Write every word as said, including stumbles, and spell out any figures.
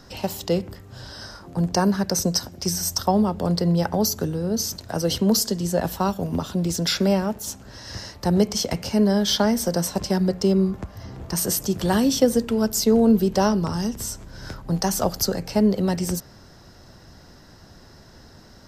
heftig. Und dann hat das ein, dieses Traumabond in mir ausgelöst. Also ich musste diese Erfahrung machen, diesen Schmerz, damit ich erkenne, Scheiße, das hat ja mit dem, das ist die gleiche Situation wie damals. Und das auch zu erkennen, immer dieses